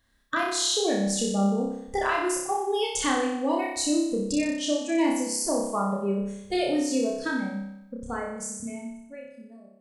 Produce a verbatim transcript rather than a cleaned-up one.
I'm sure, Mister Bumble, that I was only a-telling one or two of the dear children as is so fond of you, that it was you a-coming," replied Missus Man with great humility.